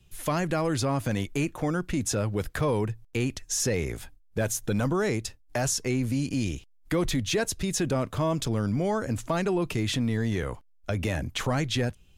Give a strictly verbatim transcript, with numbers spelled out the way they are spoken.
five dollars off any eight-corner pizza with code eight save. That's the number eight, S A V E. Go to jets pizza dot com to learn more and find a location near you. Again, try Jet.